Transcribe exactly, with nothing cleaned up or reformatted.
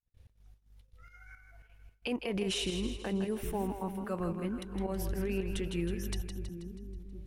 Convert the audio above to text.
In addition, a new form of government was reintroduced.